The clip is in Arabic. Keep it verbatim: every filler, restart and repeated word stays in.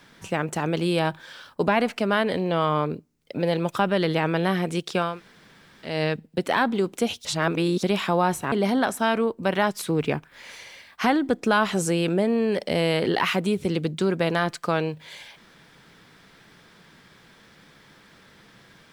اللي عم تعمليها. وبعرف كمان إنه من المقابلة اللي عملناها ديك يوم بتقابلي وبتحكي عن بشريحة واسعة اللي هلأ صاروا برات سوريا. هل بتلاحظي من الأحاديث اللي بتدور بيناتكم